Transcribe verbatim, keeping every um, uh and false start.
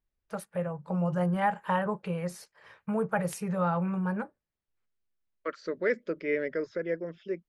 pero como dañar a algo que es muy parecido a un humano. Por supuesto que me causaría conflicto.